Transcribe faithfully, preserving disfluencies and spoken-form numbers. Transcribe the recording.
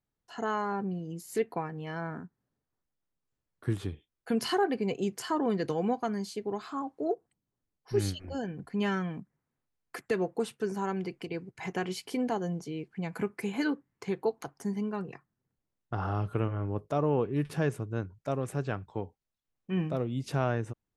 사람이 있을 거 아니야. 그지? 그럼 차라리 그냥 이 차로 이제 넘어가는 식으로 하고, 음, 음. 후식은 그냥 그때 먹고 싶은 사람들끼리 뭐 배달을 시킨다든지 그냥 그렇게 해도 될 것 같은 생각이야. 아, 그러면 뭐 따로 일 차에서는 따로 사지 않고 응, 따로 이 차에서